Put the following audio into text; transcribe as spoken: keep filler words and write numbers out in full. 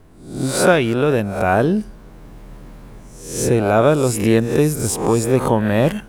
Usa hilo dental. Se lava los dientes después de comer.